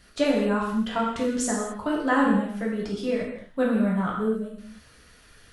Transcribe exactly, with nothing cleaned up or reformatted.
Jerry often talked to himself quite loud enough for me to hear when we were not moving.